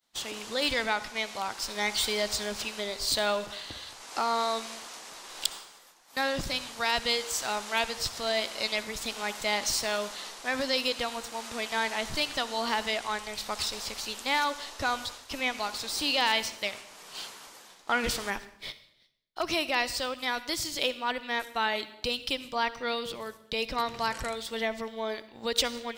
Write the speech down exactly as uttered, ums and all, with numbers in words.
show you later about command blocks, and actually that's in a few minutes. So, um, another thing, rabbits, um, rabbit's foot, and everything like that. So, whenever they get done with one point nine, I think that we'll have it on Xbox three sixty. Now comes command blocks. So, see you guys there. On a different map. Okay, guys, so now this is a modded map by Dakin Blackrose or Dakin Blackrose, whatever one, whichever one